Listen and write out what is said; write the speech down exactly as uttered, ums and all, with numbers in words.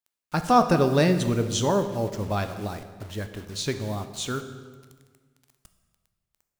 I thought that a lens would absorb ultraviolet light, objected the signal officer.